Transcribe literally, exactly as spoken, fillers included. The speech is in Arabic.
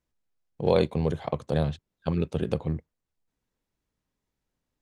هو هيكون مريح اكتر يعني عشان تعمل الطريق ده كله.